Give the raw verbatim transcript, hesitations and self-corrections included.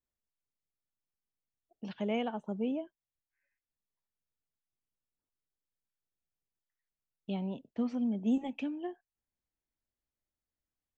الخلايا العصبية يعني توصل مدينة كاملة؟